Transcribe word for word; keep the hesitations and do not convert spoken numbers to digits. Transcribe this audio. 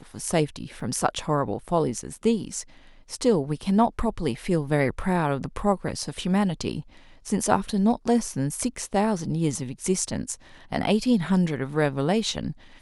for safety from such horrible follies as these, still we cannot properly feel very proud of the progress of humanity, since after not less than six thousand years of existence and eighteen hundred of revelation,